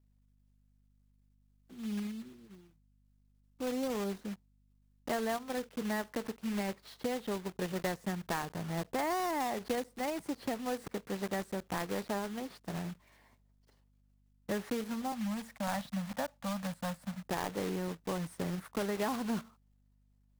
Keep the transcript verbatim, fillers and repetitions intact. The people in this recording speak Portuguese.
Hum, curioso. Eu lembro que na época do Kinect tinha jogo pra jogar sentada, né? Até Just Dance tinha música pra jogar sentada, eu achava meio estranho. Eu fiz uma música, eu acho, na vida toda só sentada e eu, pô, isso aí não ficou legal não.